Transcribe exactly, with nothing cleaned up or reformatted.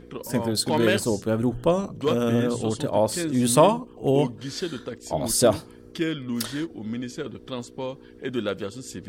tenkte vi skulle bevege oss opp i Europa, uh, over til As- U S A og Asia. Qui est logé au ministère de Transport et de l'Aviation civile.